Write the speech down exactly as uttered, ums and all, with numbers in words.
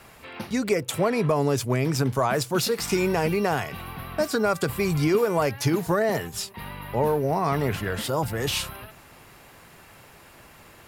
You get twenty boneless wings and fries for sixteen ninety-nine. That's enough to feed you and like two friends. Or one if you're selfish.